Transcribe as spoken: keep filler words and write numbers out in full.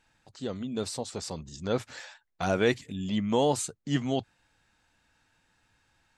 sorti en mille neuf cent soixante-dix-neuf avec l'immense Yves Montand.